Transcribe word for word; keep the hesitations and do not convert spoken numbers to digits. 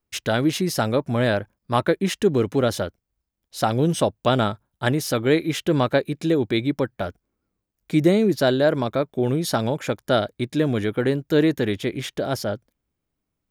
इश्टांविशीं सांगप म्हळ्यार, म्हाका इश्ट भरपूर आसात. सांगून सोंपपाना आनी सगळे इश्ट म्हाका इतले उपेगी पडटात. कितेंय विचारल्यार म्हाका कोणूय सांगोंक शकता इतले म्हजेकडेन तरेतरेचे इश्ट आसात.